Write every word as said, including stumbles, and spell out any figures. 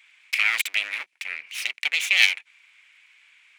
Cows to be milked and sheep to be fed.